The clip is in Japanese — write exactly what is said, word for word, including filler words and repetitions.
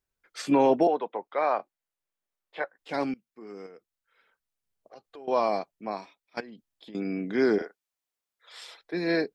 スノーボードとか、キャ、キャンプ、あとは、まあ、ハイキング、で、